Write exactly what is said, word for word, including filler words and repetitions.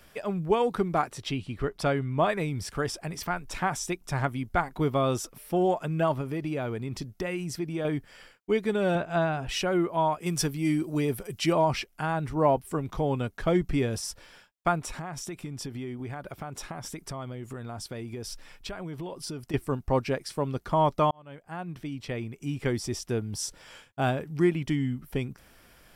And welcome back to Cheeky Crypto. My name's Chris and it's fantastic to have you back with us for another video. And in today's video, we're going to uh, show our interview with Josh and Rob from Cornucopias. Fantastic interview. We had a fantastic time over in Las Vegas, chatting with lots of different projects from the Cardano and VeChain ecosystems. Uh, really do think